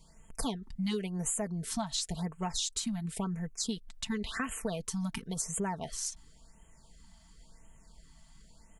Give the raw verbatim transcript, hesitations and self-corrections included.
Kemp, noting the sudden flush that had rushed to and from her cheek, turned halfway to look at Missus Levis.